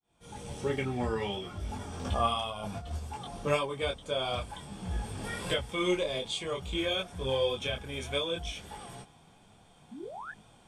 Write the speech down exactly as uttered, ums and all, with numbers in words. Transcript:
friggin' world. Um, but no, we got uh, got food at Shirokiya, the little Japanese village.